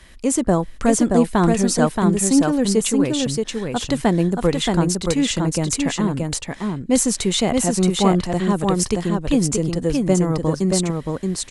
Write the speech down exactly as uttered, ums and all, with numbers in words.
Isabel presently Isabel found presently herself found in the singular situation, situation of defending the, of British, defending Constitution the British Constitution against her aunt. Missus Touchette having formed the habit of sticking pins into this venerable instrument